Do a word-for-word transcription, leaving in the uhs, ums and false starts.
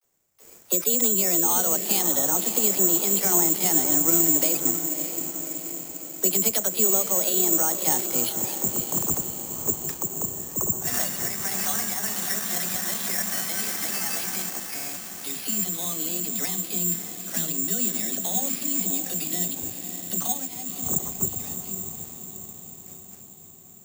It's evening here in Ottawa, Canada, and I'll just be using the internal antenna in a room in the basement. We can pick up a few local A M broadcast stations. Your season-long league at DraftKings, crowning millionaires all season. You could be next. The call to action is...